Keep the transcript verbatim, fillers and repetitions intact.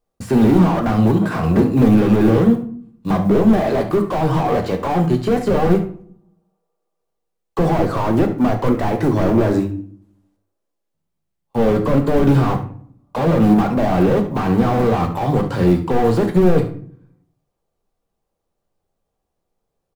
Xử lý họ đang muốn khẳng định mình là người lớn, mà bố mẹ lại cứ coi họ là trẻ con thì chết rồi. Câu hỏi khó nhất mà con cái thường hỏi ông là gì? Hồi con tôi đi học, có lần bạn bè ở lớp bàn nhau là có một thầy cô rất ghê.